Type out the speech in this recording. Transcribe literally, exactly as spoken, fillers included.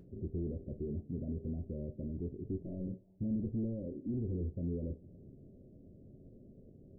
suudestakin, mitä niissä näkee, että niinku, siis on, ne on niinku silleen ilmisellisessä mielessä